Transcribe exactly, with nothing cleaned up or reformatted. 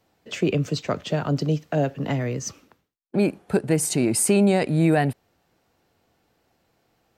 infrastructure underneath urban areas. Let me put this to you. Senior U N